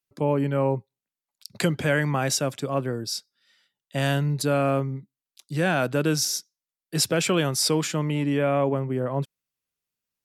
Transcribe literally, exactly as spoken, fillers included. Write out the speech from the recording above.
you know, comparing myself to others. And um, yeah, that is especially on social media when we are on